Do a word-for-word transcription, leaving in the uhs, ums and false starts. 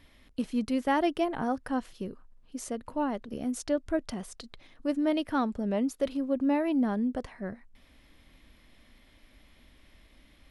"If you do that again, I'll cuff you," he said quietly, and still protested, with many compliments, that he would marry none but her.